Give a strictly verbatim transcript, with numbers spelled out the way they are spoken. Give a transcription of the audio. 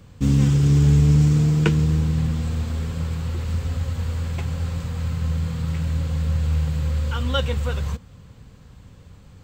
I'm looking for the